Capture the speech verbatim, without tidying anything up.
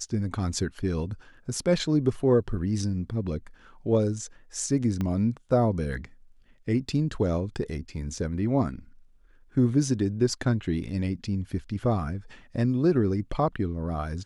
in the concert field, especially before a Parisian public, was Sigismund Thalberg, eighteen twelve to eighteen seventy-one, who visited this country in eighteen fifty-five and literally popularized